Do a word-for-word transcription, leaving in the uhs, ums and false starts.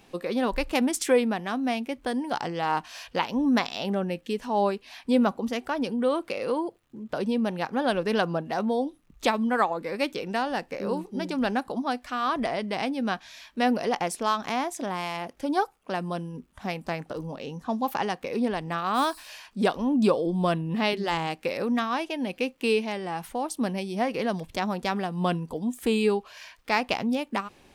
kiểu như là một cái chemistry mà nó mang cái tính gọi là lãng mạn đồ này kia thôi. Nhưng mà cũng sẽ có những đứa kiểu tự nhiên mình gặp nó lần đầu tiên là mình đã muốn trong nó rồi, kiểu cái chuyện đó là kiểu ừ, nói ừ. chung là nó cũng hơi khó để để nhưng mà Mel nghĩ là as long as là thứ nhất là mình hoàn toàn tự nguyện, không có phải là kiểu như là nó dẫn dụ mình hay là kiểu nói cái này cái kia hay là force mình hay gì hết, kiểu là một trăm phần trăm là mình cũng feel cái cảm giác đó.